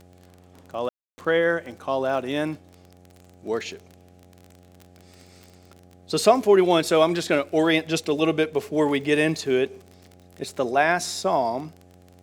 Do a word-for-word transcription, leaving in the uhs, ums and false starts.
Call out in prayer and call out in worship. So Psalm forty-one, so I'm just going to orient just a little bit before we get into it. It's the last psalm